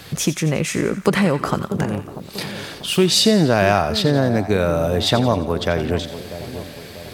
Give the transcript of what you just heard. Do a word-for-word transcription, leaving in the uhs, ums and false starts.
体制内是不太有可能的。嗯、所以现在啊，现在那个香港国家，也就是